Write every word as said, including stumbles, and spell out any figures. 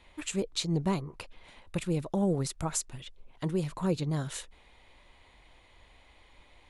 Not rich in the bank, but we have always prospered, and we have quite enough.